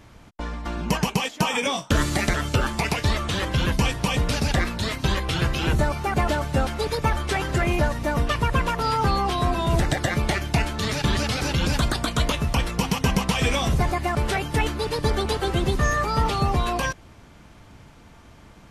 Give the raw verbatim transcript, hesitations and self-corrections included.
Bite it up.